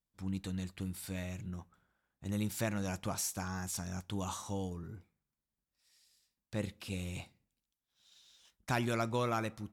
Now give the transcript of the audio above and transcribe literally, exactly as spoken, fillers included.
punito nel tuo inferno e nell'inferno della tua stanza, nella tua hall. Perché? Taglio la gola alle puttane